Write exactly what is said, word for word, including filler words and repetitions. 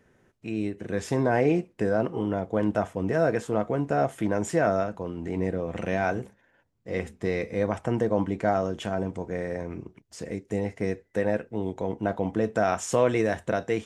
Y recién ahí te dan una cuenta fondeada, que es una cuenta financiada con dinero real. Este, es bastante complicado el challenge porque mm, se- tenés que tener un co- una completa, sólida estrategia